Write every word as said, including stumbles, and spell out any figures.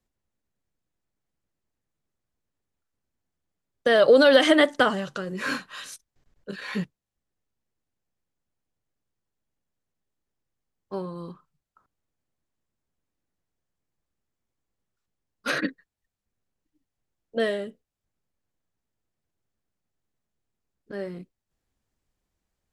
네, 오늘도 해냈다, 약간. 어, 네, 네.